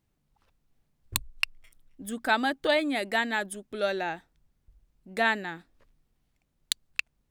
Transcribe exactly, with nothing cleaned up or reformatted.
Du ka me tɔe nye Ghana dukplɔla? Ghana.